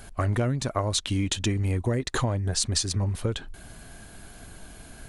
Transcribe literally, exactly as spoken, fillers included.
I'm going to ask you to do me a great kindness, Missus Mumford.